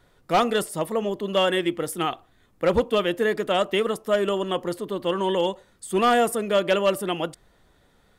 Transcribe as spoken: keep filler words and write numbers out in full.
కాంగ్రెస్ సఫలమవుతుందా అనేది ప్రశ్న. ప్రభుత్వ వ్యతిరేకత తీవ్రస్థాయిలో ఉన్న ప్రస్తుత తరుణంలో సునాయాసంగా గెలవాల్సిన మధ్య